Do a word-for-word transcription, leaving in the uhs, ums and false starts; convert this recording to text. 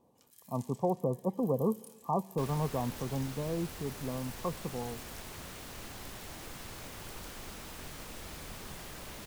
Um, so Paul says, if a widow has children or grandchildren, they should learn, first of all,